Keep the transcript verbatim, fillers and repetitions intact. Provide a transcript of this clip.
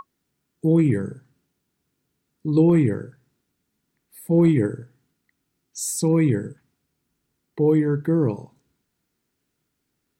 Oyer, lawyer, foyer, Sawyer, boy or girl.